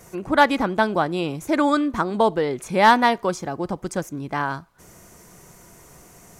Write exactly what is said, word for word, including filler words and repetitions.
코라디 담당관이 새로운 방법을 제안할 것이라고 덧붙였습니다.